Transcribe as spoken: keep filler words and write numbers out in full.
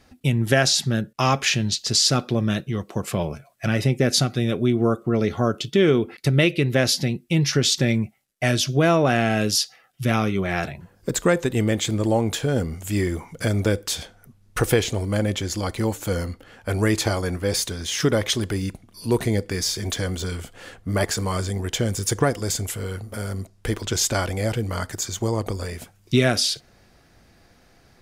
investment options to supplement your portfolio. And I think that's something that we work really hard to do to make investing interesting as well as value adding. It's great that you mentioned the long-term view and that professional managers like your firm and retail investors should actually be looking at this in terms of maximising returns. It's a great lesson for um, people just starting out in markets as well, I believe. Yes.